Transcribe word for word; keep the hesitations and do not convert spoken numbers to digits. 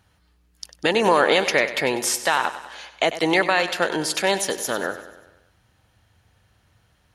Many more Amtrak trains stop at the nearby Trenton's Transit Center.